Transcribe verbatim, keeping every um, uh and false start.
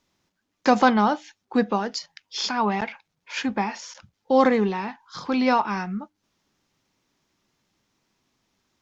Gofynnodd, gwybod, llawer, rhywbeth, o rywle, chwilio am.